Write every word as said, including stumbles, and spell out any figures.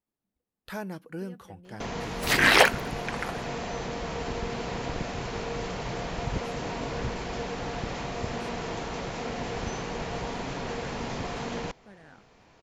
ถ้านับเรื่องของการ